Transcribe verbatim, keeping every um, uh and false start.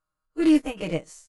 Who do you think it is?